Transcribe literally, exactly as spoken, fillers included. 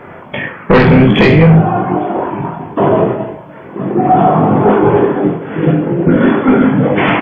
Where's the stadium?